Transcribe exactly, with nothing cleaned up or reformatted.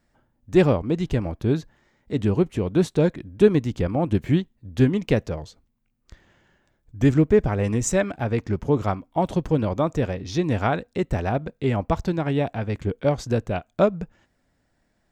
d'erreurs médicamenteuses et de rupture de stock de médicaments depuis deux mille quatorze. Développé par l'A N S M avec le programme Entrepreneurs d'intérêt général Etalab et en partenariat avec le Earth Data Hub,